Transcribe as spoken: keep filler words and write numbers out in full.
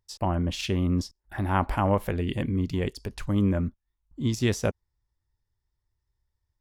by machines and how powerfully it mediates between them. Easier said